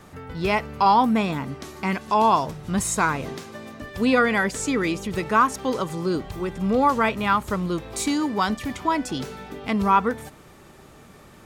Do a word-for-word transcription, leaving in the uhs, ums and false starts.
Yet All Man and All Messiah. We are in our series through the Gospel of Luke, with more right now from Luke two, one through twenty, and Robert